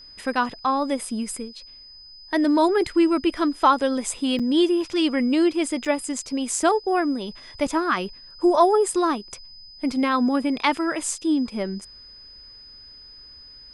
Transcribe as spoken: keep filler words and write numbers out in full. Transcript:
forgot all this usage, and the moment we were become fatherless he immediately renewed his addresses to me so warmly that I, who always liked, and now more than ever esteemed him,